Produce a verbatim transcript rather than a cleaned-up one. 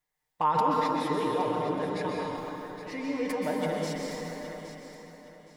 把头之所以要留在上海，是因为他完全信任。